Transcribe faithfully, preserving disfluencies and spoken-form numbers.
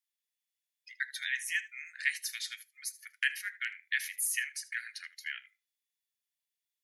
Die aktualisierten Rechtsvorschriften müssen von Anfang an effizient gehandhabt werden.